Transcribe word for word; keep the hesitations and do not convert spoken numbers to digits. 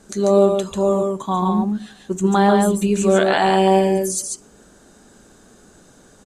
Lord Horcombe, with Miles Beaver as